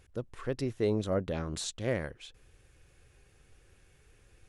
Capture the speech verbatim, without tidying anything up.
The pretty things are downstairs.